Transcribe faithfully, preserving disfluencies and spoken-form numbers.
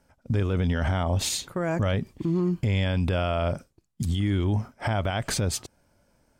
they live in your house. Correct. Right? Mm-hmm. And uh, you have access